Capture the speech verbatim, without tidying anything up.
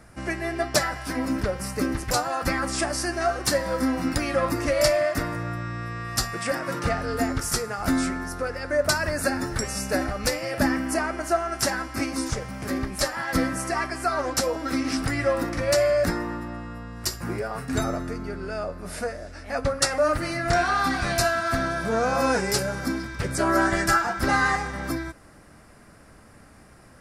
Been in the bathroom, bloodstains, bug outs, trash in the hotel room, we don't care. We're driving Cadillacs in our trees, but everybody's at Crystal, Maybach, diamonds on a timepiece, jet planes, islands, tigers on a gold leash, we don't care. We aren't caught up in your love affair, and we'll never be royal, royal. It's all running our blood.